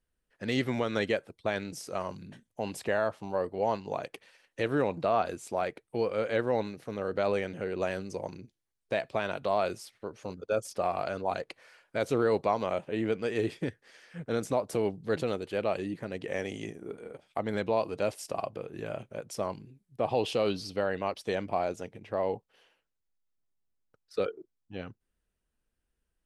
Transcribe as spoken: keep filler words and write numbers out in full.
And even when they get the plans um on Scarif from Rogue One, like everyone dies, like or uh, everyone from the rebellion who lands on that planet dies fr from the Death Star, and like that's a real bummer. Even the, and it's not till Return of the Jedi you kind of get any. Uh, I mean, they blow up the Death Star, but yeah, it's um the whole show's very much the Empire's in control. So yeah.